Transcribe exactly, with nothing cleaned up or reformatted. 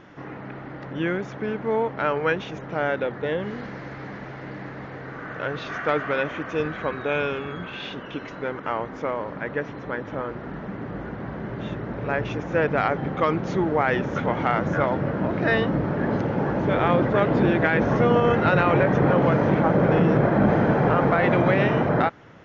use people, and when she's tired of them and she starts benefiting from them, she kicks them out. So I guess it's my turn. She, like she said, that I've become too wise for her. So okay, so I'll talk to you guys soon, and I'll let you know what's happening. And by the way,